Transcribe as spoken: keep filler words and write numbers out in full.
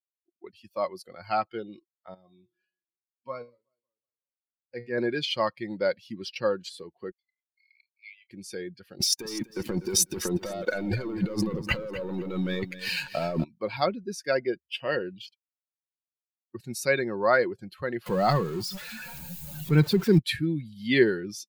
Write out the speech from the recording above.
what he thought was going to happen. Um, but again, it is shocking that he was charged so quick. You can say different state, different this, different that, and Hillary does know the parallel I'm going to make. Um, but how did this guy get charged with inciting a riot within twenty-four hours when it took them two years